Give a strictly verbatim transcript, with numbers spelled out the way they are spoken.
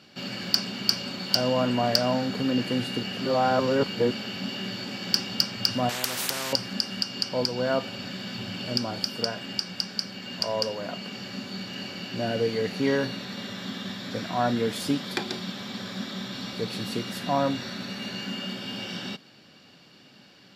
I want my own communications to fly with my M S L all the way up and my thread all the way up. Now that you're here, you can arm your seat. Friction seat is armed.